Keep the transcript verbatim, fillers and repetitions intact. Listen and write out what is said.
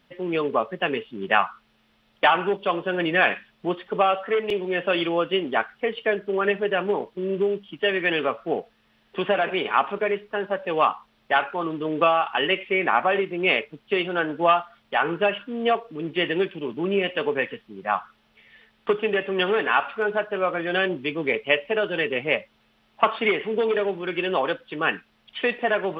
대통령과 회담했습니다. 양국 정상은 이날 모스크바 크렘린궁에서 이루어진 약 세 시간 동안의 회담 후 공동 기자회견을 갖고 두 사람이 아프가니스탄 사태와 야권운동가 알렉세이 나발리 등의 국제 현안과 양자 협력 문제 등을 주로 논의했다고 밝혔습니다. 푸틴 대통령은 아프간 사태와 관련한 미국의 대테러전에 대해 확실히 성공이라고 부르기는 어렵지만 실패라고 부르